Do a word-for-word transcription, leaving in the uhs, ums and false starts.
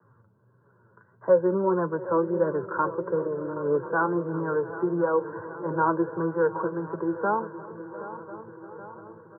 Has anyone ever told you that it's complicated when you're a sound engineer, a studio, and all this major equipment to do so?